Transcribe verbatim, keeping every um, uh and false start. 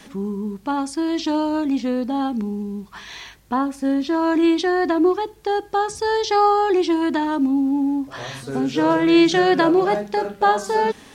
Vous, par ce joli jeu d'amour, par ce joli jeu d'amourette, par ce joli jeu d'amour, par ce joli jeu d'amourette, par ce